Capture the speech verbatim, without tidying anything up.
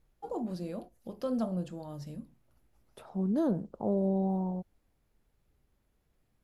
보세요? 어떤 장르 좋아하세요? 저는, 어,